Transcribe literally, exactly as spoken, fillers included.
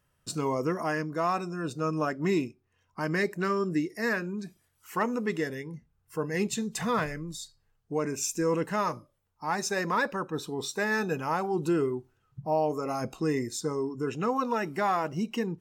There is no other. I am God, and there is none like me. I make known the end from the beginning, from ancient times, what is still to come. I say my purpose will stand, and I will do all that I please. So there's no one like God. He can